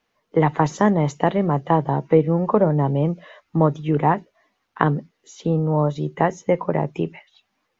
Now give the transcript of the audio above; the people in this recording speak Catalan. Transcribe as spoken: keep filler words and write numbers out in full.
La façana està rematada per un coronament motllurat amb sinuositats decoratives.